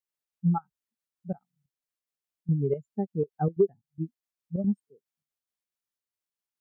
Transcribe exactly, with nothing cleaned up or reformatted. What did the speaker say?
Matt Brown. Non mi resta che augurarvi buon ascolto.